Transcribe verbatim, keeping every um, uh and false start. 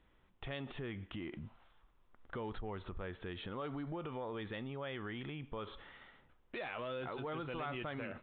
tend to get, go towards the PlayStation. Well, we would have always anyway, really, but yeah. Well, it's, uh, when was the last time? There.